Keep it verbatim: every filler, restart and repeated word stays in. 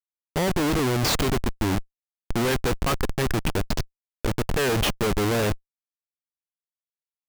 All the little ones stood at the gate, to wave their pocket handkerchiefs, and prepared to go the way.